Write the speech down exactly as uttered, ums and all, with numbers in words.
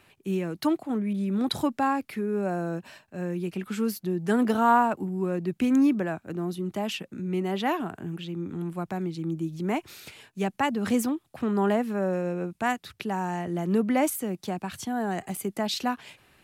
Et euh, tant qu'on ne lui montre pas qu'il euh, euh, y a quelque chose de, d'ingrat ou euh, de pénible dans une tâche ménagère, donc j'ai, on ne voit pas mais j'ai mis des guillemets, il n'y a pas de raison qu'on n'enlève euh, pas toute la, la noblesse qui appartient à, à ces tâches-là.